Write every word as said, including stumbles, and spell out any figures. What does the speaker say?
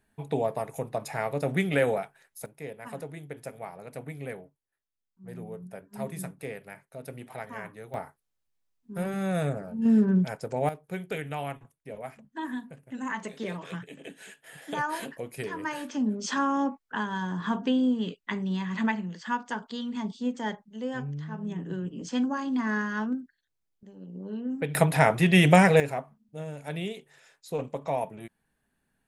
ตัวตอนคนตอนเช้าก็จะวิ่งเร็วอ่ะสังเกตนะเขาจะค่ะวิ่งเป็นจังหวะแล้วก็จะวิ่งเร็วอืไม่รู้มแต่อืมเท่าที่สังเกตนะก็จะมีพลังงานเยอะค่ะกว่าอืเออมอืม อาจจะเพราะว่าเพิ่งตื่นนอนเดี๋ยววะ น่าอาจจะเกี่ยวค่ะแล้ว โอเค ทำไมถึงชอบเอ่อฮอบบี้อันนี้ค่ะทำไมถึงชอบจ็อกกิ้งแทนที่จะเลืออืกทำอย่างอื่นอย่างม เช่นว่ายน้ำหรือเป็นคำถามที่ดีมากเลยครับเอออันนี้ส่วนประกอบหรือ